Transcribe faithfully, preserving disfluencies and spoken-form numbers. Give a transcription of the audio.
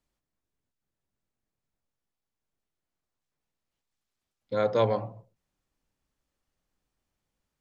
لا طبعا.